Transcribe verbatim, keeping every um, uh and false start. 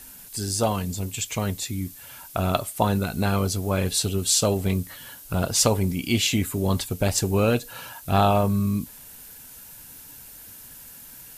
designs. I'm just trying to uh, find that now as a way of sort of solving uh, solving the issue, for want of a better word. Um,